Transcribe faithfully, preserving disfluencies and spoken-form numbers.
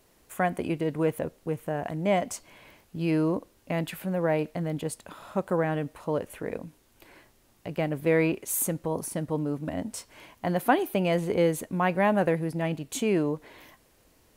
front that you did with a, with a, a knit, you enter from the right and then just hook around and pull it through. Again, a very simple, simple movement. And the funny thing is, is my grandmother, who's ninety-two,